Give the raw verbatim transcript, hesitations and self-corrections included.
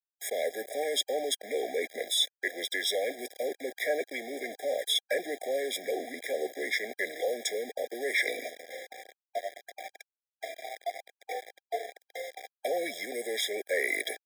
five requires almost no maintenance. It was designed without mechanically moving parts and requires no recalibration in long-term operation. Our Universal Aid.